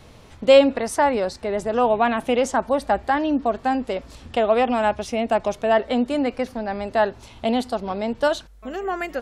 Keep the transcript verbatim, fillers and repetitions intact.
de empresarios que desde luego van a hacer esa apuesta tan importante que el gobierno de la presidenta Cospedal entiende que es fundamental en estos momentos. Unos momentos